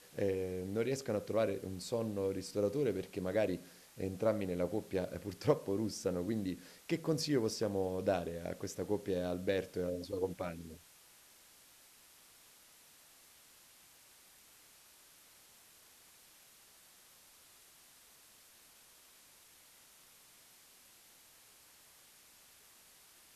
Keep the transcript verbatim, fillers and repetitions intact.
eh, non riescono a trovare un sonno ristoratore perché magari entrambi nella coppia eh, purtroppo russano, quindi che consiglio possiamo dare a questa coppia e a Alberto e alla sua compagna?